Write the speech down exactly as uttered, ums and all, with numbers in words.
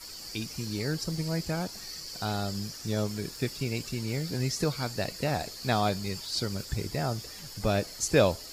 eighteen years, something like that. Um, you know, fifteen, eighteen years, and they still have that debt. Now, I mean, it's certainly paid down, but still,